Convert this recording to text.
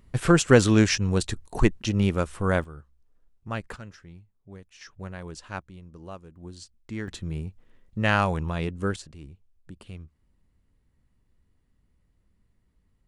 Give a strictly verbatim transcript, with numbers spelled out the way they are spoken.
My first resolution was to quit Geneva forever. My country, which, when I was happy and beloved, was dear to me, now in my adversity became